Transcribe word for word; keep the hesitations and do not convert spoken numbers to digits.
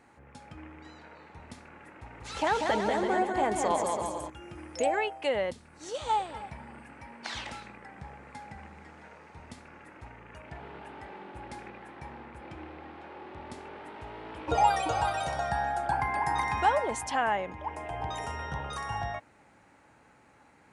Count the number of pencils. Very good. Yay! Bonus time.